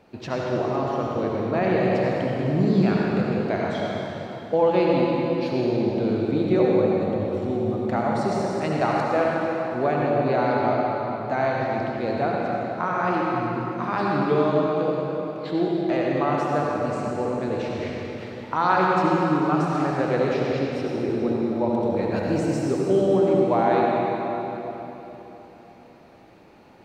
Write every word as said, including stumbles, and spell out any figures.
We try to answer to everybody, I try to be near the person. Already through the video when we do Zoom courses, and after when we are directly together, I, I learned to uh, master this whole relationship. I think we must have a relationship when we work together. This is the only way